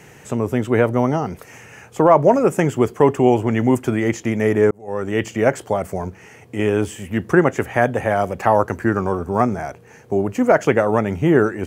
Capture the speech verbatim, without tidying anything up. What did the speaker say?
some of the things we have going on. So Rob, one of the things with Pro Tools when you move to the H D Native or the H D X platform is you pretty much have had to have a tower computer in order to run that. But what you've actually got running here is